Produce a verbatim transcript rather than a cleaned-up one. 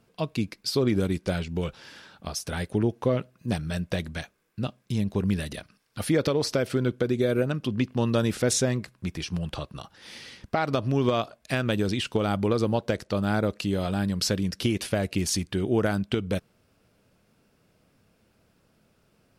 akik szolidaritásból a sztrájkolókkal nem mentek be. Na, ilyenkor mi legyen? A fiatal osztályfőnök pedig erre nem tud mit mondani, feszeng, mit is mondhatna. Pár nap múlva elmegy az iskolából az a matek tanár, aki a lányom szerint két felkészítő órán többet